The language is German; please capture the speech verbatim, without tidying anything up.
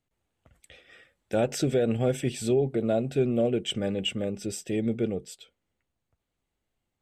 Dazu werden häufig so genannte Knowledge-Management-Systeme benutzt.